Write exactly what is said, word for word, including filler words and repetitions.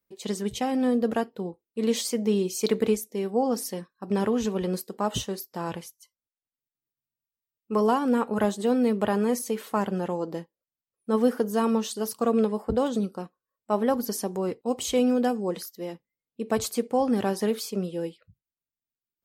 чрезвычайную доброту, и лишь седые серебристые волосы обнаруживали наступавшую старость. Была она урожденной баронессой Фарнероде, но выход замуж за скромного художника повлек за собой общее неудовольствие и почти полный разрыв с семьей.